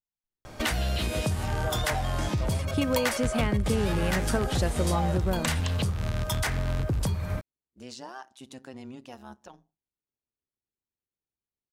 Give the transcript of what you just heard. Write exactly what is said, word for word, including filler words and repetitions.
He waved his hand gaily and approached us along the road. Déjà, tu te connais mieux qu'à vingt ans.